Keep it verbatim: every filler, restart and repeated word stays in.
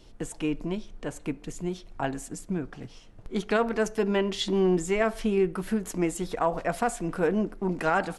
es geht nicht, das gibt es nicht, alles ist möglich. Ich glaube, dass wir Menschen sehr viel gefühlsmäßig auch erfassen können und gerade